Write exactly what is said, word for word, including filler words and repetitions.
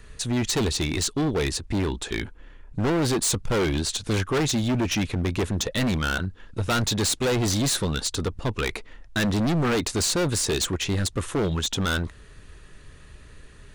of utility is always appealed to, nor is it supposed that a greater eulogy can be given to any man than to display his usefulness to the public, and enumerate the services which he has performed to mankind.